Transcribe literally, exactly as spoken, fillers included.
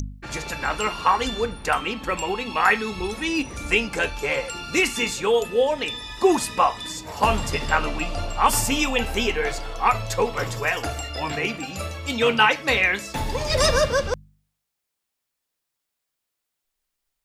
Just another Hollywood dummy promoting my new movie? Think again. This is your warning. Goosebumps, Haunted Halloween. I'll see you in theaters October twelfth. Or maybe in your nightmares.